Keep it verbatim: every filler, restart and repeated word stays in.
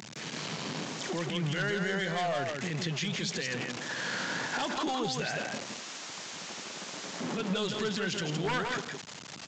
working very, very hard in Tajikistan. How cool is that? Putting those prisoners to work